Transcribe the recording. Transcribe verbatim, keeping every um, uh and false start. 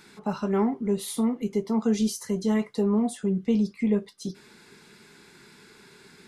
En parlant, le son était enregistré directement sur une pellicule optique.